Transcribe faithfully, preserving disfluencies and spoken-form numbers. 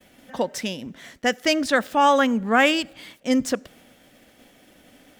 team, that things are falling right into